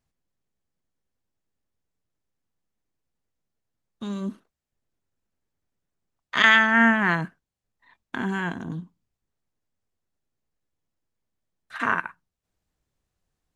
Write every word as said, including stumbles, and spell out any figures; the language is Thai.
อืมอ่าอ่าค่ะ